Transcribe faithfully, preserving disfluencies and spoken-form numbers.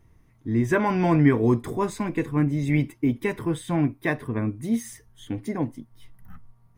Les amendements numéros trois cent quatre-vingt-dix-huit et quatre cent quatre-vingt-dix sont identiques.